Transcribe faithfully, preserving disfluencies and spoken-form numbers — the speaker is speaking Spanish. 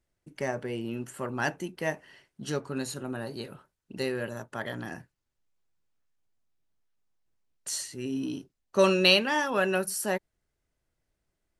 Ve informática, yo con eso no me la llevo, de verdad, para nada. Sí, con nena, bueno,